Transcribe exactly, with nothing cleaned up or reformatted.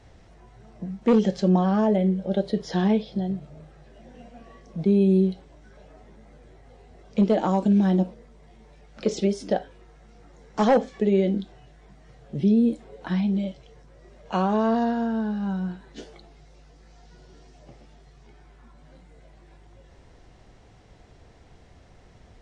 Bilder zu malen oder zu zeichnen, die in den Augen meiner Geschwister aufblühen wie eine Ah.